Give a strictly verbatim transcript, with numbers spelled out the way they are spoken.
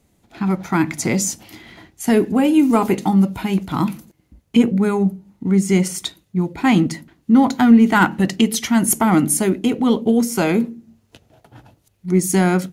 have a practice. So where you rub it on the paper, it will resist your paint. Not only that, but it's transparent, so it will also reserve